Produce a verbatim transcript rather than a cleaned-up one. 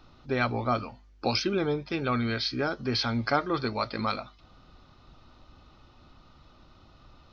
de abogado, posiblemente en la Universidad de San Carlos de Guatemala.